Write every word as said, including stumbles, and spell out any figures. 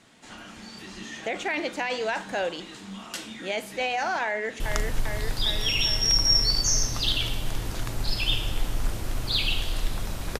They're trying to tie you up, Cody. Yes, they are. Harder, harder, harder, harder.